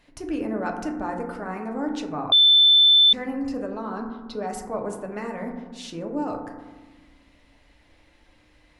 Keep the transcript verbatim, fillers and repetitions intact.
to be interrupted by the crying of Archibald. Turning to the lawn to ask what was the matter, she awoke.